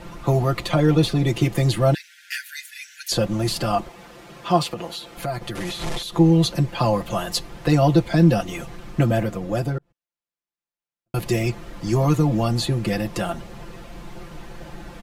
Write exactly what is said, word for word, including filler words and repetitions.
who work tirelessly to keep things running, everything would suddenly stop. Hospitals, factories, schools, and power plants, they all depend on you. No matter the weather of day, you're the ones who get it done.